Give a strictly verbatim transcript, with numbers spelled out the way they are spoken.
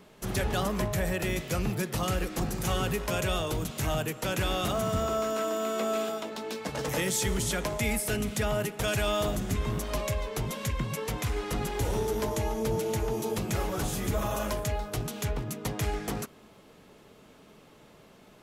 जटा में ठहरे गंगधार उद्धार करा उद्धार करा, हे शिव शक्ति संचार करा।